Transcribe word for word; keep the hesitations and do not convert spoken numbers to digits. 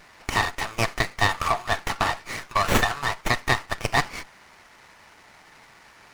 ทำเนียบต่างๆของรัฐบาลบ่สามารถจัดตั้งปฏิบัติ